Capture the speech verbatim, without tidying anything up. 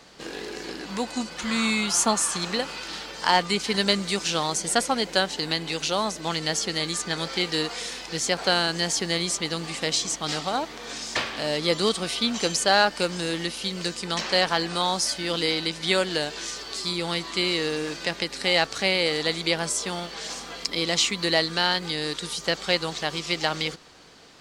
beaucoup plus sensibles à des phénomènes d'urgence. Et ça, c'en est un phénomène d'urgence. Bon, les nationalismes, la montée de, de certains nationalismes et donc du fascisme en Europe. Euh, il y a d'autres films comme ça, comme le film documentaire allemand sur les, les viols qui ont été euh, perpétrés après la libération et la chute de l'Allemagne, euh, tout de suite après donc l'arrivée de l'armée russe.